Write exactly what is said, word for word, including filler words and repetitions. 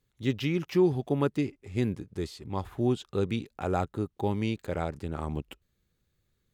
یہِ جھیٖل چھُ حکوٗمت ہند دٔسۍ محفوٗظ ٲبی علاقہٕ قومی قرار دِنہٕ آمُت۔